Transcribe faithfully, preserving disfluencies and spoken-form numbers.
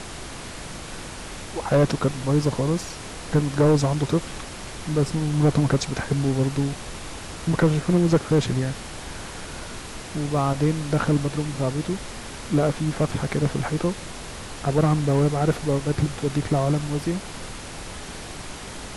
وحياته كانت بايظه خالص. كان متجوز وعنده طفل بس مراته ما كانتش بتحبه برضه، ما كانش فيه نموذج فاشل يعني. وبعدين دخل البدروم بتاع بيته لقى فيه فتحه كده في الحيطه عباره عن بوابه، عارف البوابات اللي بتوديك لعالم موازي؟